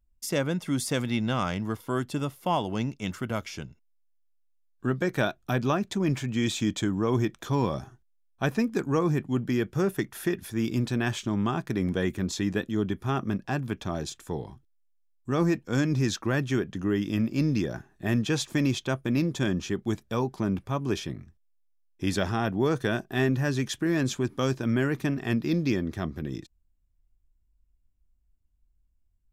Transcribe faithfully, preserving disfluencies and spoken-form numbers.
seven through seventy-nine refer to the following introduction. Rebecca, I'd like to introduce you to Rohit Kaur. I think that Rohit would be a perfect fit for the international marketing vacancy that your department advertised for. Rohit earned his graduate degree in India and just finished up an internship with Elkland Publishing. He's a hard worker and has experience with both American and Indian companies.